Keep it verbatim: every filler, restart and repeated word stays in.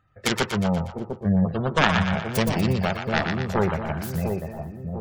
やってることも、もともとはね、全部意味があって、行為だったんですね。